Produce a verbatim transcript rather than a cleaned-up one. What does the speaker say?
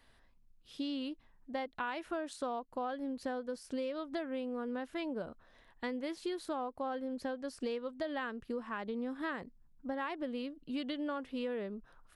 He that I first saw called himself the slave of the ring on my finger, and this you saw called himself the slave of the lamp you had in your hand. But I believe you did not hear him.